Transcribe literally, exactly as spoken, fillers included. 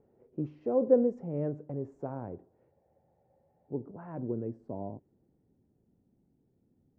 He showed them his hands and his side. Were glad when they saw